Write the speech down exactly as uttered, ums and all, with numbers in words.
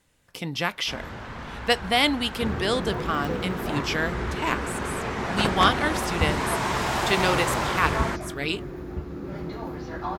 conjecture that then we can build upon in future tasks. We want our students to notice patterns, right?